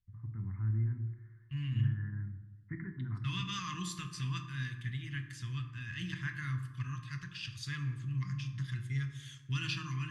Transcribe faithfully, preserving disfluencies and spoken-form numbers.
اتخطى المرحله دي. آه فكره ان سواء بقى عروستك، سواء كاريرك، سواء اي حاجه في قرارات حياتك الشخصيه اللي المفروض ما حدش يتدخل فيها، ولا شرع ولا